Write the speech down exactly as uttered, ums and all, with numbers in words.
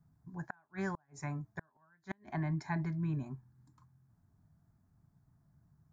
without realizing their origin and intended meaning.